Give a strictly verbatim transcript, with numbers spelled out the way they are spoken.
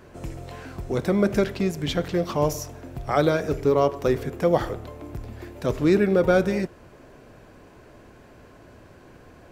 وتم التركيز بشكل خاص على اضطراب طيف التوحد، تطوير المبادئ